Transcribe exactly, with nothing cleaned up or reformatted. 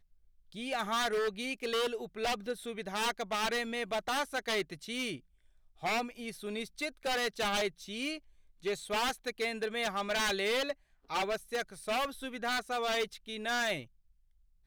की अहाँ रोगीक लेल उपलब्ध सुविधाक बारेमे बता सकैत छी? हम ई सुनिश्चित करय चाहैत छी जे स्वास्थ्य केन्द्रमे हमरा लेल आवश्यक सभ सुविधासभ अछि कि नहि।